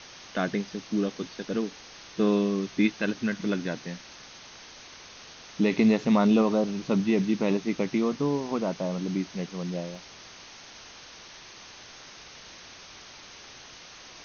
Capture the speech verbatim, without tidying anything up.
Starting से पूरा खुद से करो तो तीस चालीस मिनट तो लग जाते हैं। लेकिन जैसे मान लो अगर सब्जी अब्जी पहले से ही कटी हो तो हो जाता है, मतलब बीस मिनट में बन जाएगा।